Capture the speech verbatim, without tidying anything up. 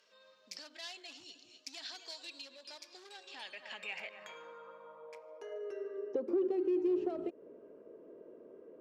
घबराए नहीं, यहाँ कोविड नियमों का पूरा ख्याल रखा गया है। तो खुलकर कीजिए शॉपिंग।